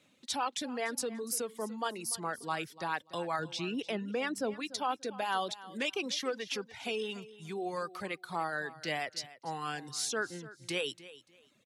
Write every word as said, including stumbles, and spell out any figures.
Talk to Mansa Musa from money smart life dot org. And Mansa, we talked about making sure that you're paying your credit card debt on certain date.